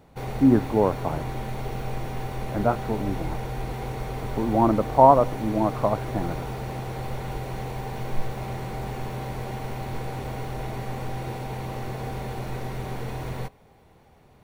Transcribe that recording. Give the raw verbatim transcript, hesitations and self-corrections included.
He is glorified. And that's what we want. That's what we want in the Pas, that's what we want across Canada.